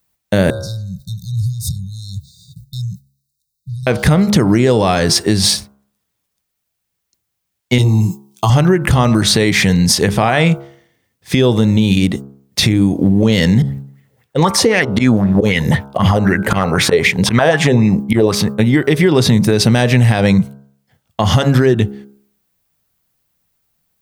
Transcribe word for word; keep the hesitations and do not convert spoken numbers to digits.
Uh, I've come to realize is in a hundred conversations, if I feel the need to win, and let's say I do win a hundred conversations. Imagine you're listening. You're, if you're listening to this, imagine having a hundred